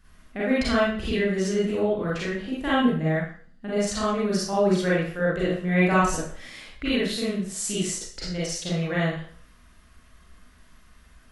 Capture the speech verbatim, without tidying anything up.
Every time Peter visited the old orchard, he found him there, and as Tommy was always ready for a bit of merry gossip, Peter soon ceased to miss Jenny Wren.